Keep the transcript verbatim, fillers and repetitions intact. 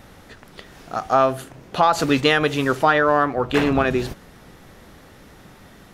uh, of possibly damaging your firearm or getting one of these